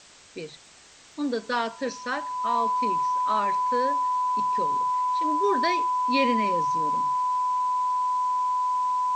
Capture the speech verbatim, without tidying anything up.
bir. Bunu da dağıtırsak altı x artı iki olur. Şimdi burada yerine yazıyorum.